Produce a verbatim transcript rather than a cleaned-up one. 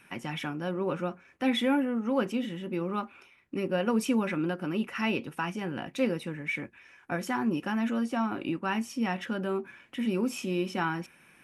一下，省得如果说，但实际上是如果即使是比如说那个漏气或什么的，可能一开也就发现了，这个确实是。而像你刚才说的，像雨刮器啊、车灯，这是尤其像